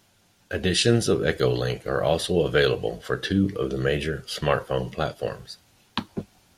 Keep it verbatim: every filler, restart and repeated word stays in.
Editions of Echolink are also available for two of the major smartphone platforms.